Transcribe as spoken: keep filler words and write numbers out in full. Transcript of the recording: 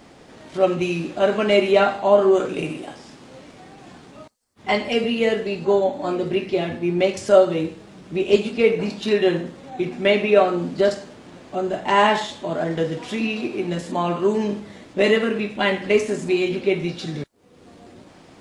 from the urban area or rural areas. And every year we go on the brickyard, we make survey, we educate these children. It may be on just on the ash or under the tree, in a small room, wherever we find places, we educate these children.